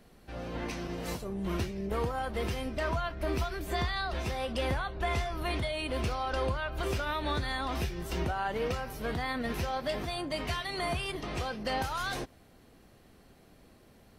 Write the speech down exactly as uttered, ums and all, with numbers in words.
Some in the world, they think they're working for themselves. They get up every day to go to work for someone else, and somebody works for them, and so they think they got it made, but they're all